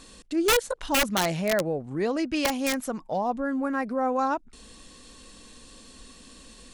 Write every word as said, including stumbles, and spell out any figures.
Do you suppose my hair will really be a handsome auburn when I grow up?